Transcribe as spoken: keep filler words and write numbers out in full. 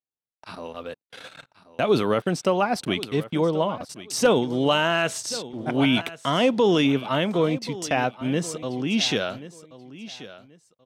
I love it. That was a reference to last week, if you're lost. So last week, I believe I'm going to tap Miss Alicia